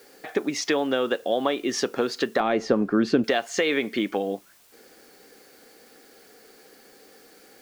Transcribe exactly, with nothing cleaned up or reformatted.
The fact that we still know that All Might is supposed to die some gruesome death saving people